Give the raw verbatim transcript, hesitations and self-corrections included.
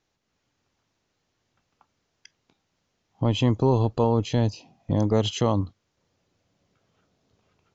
Очень плохо получать и огорчен.